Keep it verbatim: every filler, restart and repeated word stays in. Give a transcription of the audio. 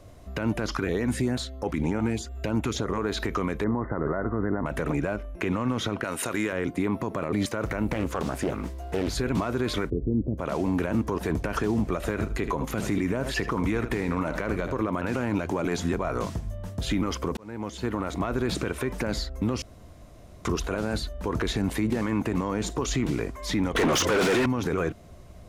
Tantas creencias, opiniones, tantos errores que cometemos a lo largo de la maternidad, que no nos alcanzaría el tiempo para listar tanta información. El ser madres representa para un gran porcentaje un placer que con facilidad se convierte en una carga por la manera en la cual es llevado. Si nos proponemos ser unas madres perfectas, nos frustradas, porque sencillamente no es posible, sino que nos perderemos de lo